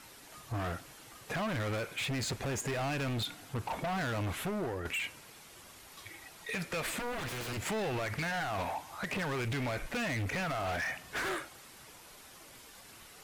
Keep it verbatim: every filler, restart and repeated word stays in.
are telling her that she needs to place the items required on the forge. If the forge isn't full like now, I can't really do my thing, can I?